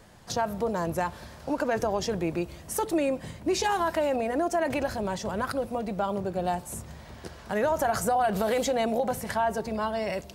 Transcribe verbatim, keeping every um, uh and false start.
עכשיו בוננזה, הוא מקבל את הראש של ביבי, סותמים, נשאר רק הימין. אני רוצה להגיד לכם משהו, אנחנו אתמול דיברנו בגלץ. אני לא רוצה לחזור על הדברים שנאמרו בשיחה הזאת עם הרי...